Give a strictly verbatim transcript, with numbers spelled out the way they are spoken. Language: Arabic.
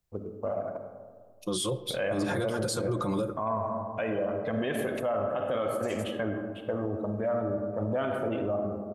بالظبط، هي دي يعني حاجة تحتسب له كان كمدرب. اه ايوه كان بيفرق فعلا، حتى لو الفريق مش حلو مش حلو، كان بيعمل كان بيعمل فريق لوحده.